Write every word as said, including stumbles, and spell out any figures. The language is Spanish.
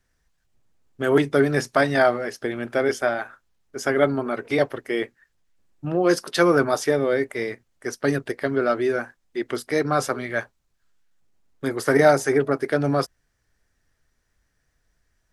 Me voy también a España a experimentar esa, esa gran monarquía porque mu- he escuchado demasiado, eh, que, que España te cambia la vida. Y pues, ¿qué más, amiga? Me gustaría seguir platicando más.